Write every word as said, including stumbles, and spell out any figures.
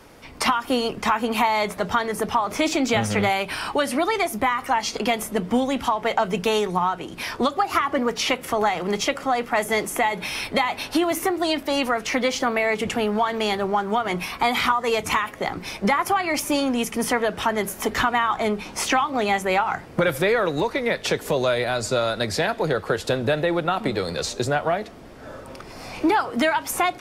Talking, talking heads, the pundits, the politicians yesterday mm-hmm. was really this backlash against the bully pulpit of the gay lobby. Look what happened with Chick-fil-A when the Chick-fil-A president said that he was simply in favor of traditional marriage between one man and one woman, and how they attacked them. That's why you're seeing these conservative pundits to come out and strongly as they are. But if they are looking at Chick-fil-A as uh, an example here, Kristen, then they would not be doing this. Isn't that right? No, they're upset